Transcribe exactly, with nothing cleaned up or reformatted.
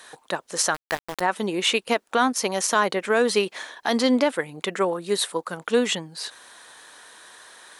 walked up the Sunset Avenue, she kept glancing aside at Rosie and endeavouring to draw useful conclusions.